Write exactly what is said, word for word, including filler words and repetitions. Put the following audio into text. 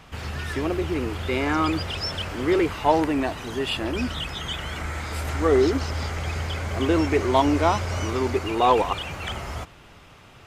So you want to be hitting down and really holding that position through a little bit longer and a little bit lower.